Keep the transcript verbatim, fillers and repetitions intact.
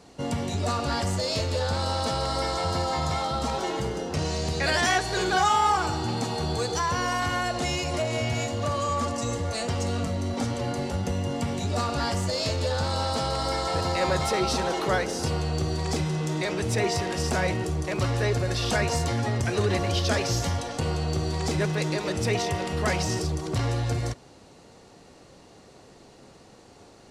You are my Savior. And I ask the Lord, will I be able to enter? You are my Savior. The imitation of Christ. Invitation to sight, imitation of Christ. I knew that they Christ. Different imitation of Christ.